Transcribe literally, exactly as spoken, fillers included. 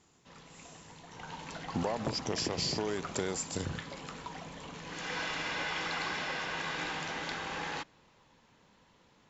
бабушка шошо и тесты.